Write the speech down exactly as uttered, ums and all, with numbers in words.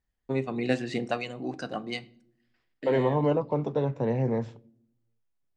que mi familia se sienta bien a gusto también. Pero ¿y más o Eh, menos cuánto te gastarías en eso?